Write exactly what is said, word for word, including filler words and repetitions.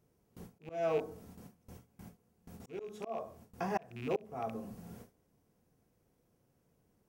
Well, real talk, I have no problem